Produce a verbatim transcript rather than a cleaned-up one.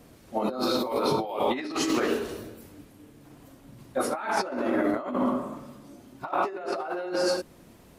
Und das ist Gottes Wort. Jesus spricht. Er fragt seine Jünger, habt ihr das alles